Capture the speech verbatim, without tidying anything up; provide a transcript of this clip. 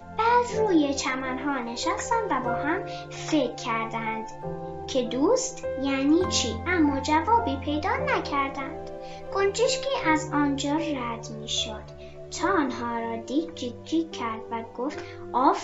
بعد روی چمنها نشستند و با هم فکر کردند که دوست یعنی چی، اما جوابی پیدا نکردند. گنجشکی از آنجا رد می شد تا آنها را دید، جیک جیک کرد و گفت آف